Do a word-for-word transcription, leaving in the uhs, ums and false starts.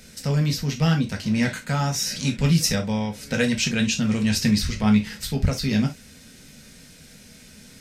stałymi służbami, takimi jak K A S i policja, bo w terenie przygranicznym również z tymi służbami współpracujemy.